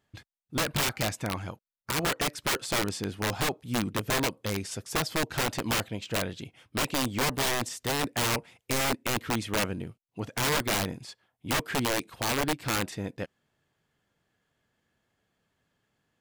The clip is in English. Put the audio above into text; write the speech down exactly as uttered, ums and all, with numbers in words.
let Podcast Town help. Our expert services will help you develop a successful content marketing strategy, making your brand stand out and increase revenue. With our guidance, you'll create quality content that